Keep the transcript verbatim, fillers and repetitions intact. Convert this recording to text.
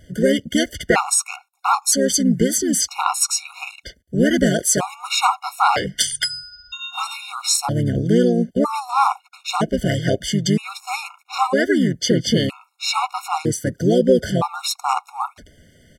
Great gift basket. Outsourcing business tasks you hate. What about selling with Shopify? Whether you're selling a little or a lot, Shopify helps you do your thing. However you cha-ching, Shopify is the global commerce platform.